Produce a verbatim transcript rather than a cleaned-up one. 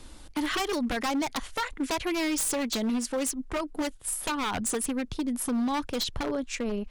At Heidelberg, I met a fat veterinary surgeon whose voice broke with sobs as he repeated some mawkish poetry.